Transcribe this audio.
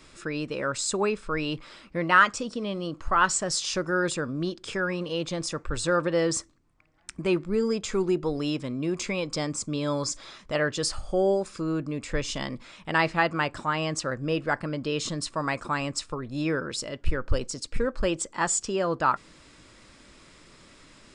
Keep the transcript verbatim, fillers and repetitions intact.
free. They are soy free. You're not taking any processed sugars or meat curing agents or preservatives. They really truly believe in nutrient-dense meals that are just whole food nutrition. And I've had my clients, or I've made recommendations for my clients for years at Pure Plates. It's pure plates S T L dot com.